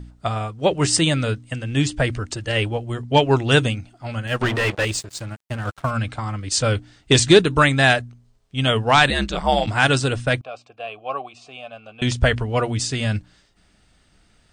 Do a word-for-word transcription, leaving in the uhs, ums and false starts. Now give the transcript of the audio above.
uh, what we're seeing the in the newspaper today, what we're what we're living on an everyday basis in in our current economy. So it's good to bring that, you know, right into home. How does it affect us today? What are we seeing in the newspaper? What are we seeing